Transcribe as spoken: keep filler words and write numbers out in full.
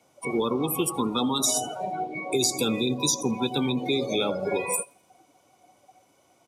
o arbustos con ramas escandentes completamente glabros.